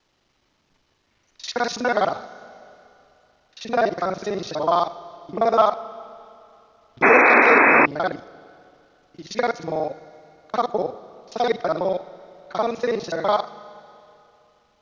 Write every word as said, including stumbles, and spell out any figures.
しかしながら、市内感染者はいまだ増加傾向にあり、いちがつも過去最多の感染者が